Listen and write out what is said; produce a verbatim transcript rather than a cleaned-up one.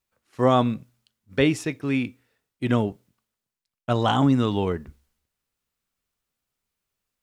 from basically, you know, allowing the Lord